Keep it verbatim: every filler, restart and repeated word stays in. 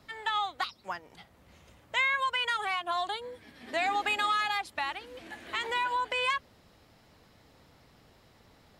handle that one. There will be no hand-holding, there will be no eyelash batting, and there will be